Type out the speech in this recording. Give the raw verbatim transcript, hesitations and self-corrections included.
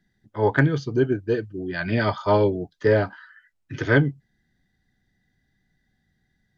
هو كان يقصد ايه بالذئب، ويعني ايه اخاه وبتاع؟ انت فاهم؟